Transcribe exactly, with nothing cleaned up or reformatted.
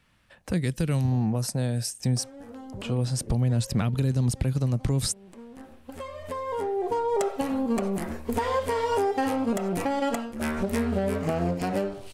Tak Ethereum vlastne s tým, čo vlastne spomínaš, s tým upgradeom, s prechodom na Proof